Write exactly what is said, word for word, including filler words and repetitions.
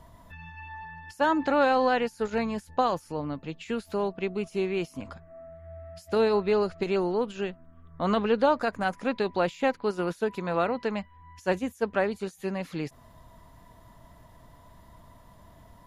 Сам Трой Алларис уже не спал, словно предчувствовал прибытие Вестника. Стоя у белых перил лоджии, он наблюдал, как на открытую площадку за высокими воротами садится правительственный флис.